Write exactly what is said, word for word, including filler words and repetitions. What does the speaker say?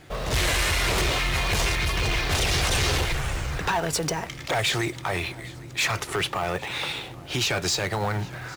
The pilots are dead. Actually, I shot the first pilot. He shot the second one.